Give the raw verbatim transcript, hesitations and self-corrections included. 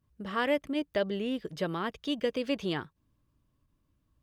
भारत में तब्लीग़ जमात की गतिविधियाँ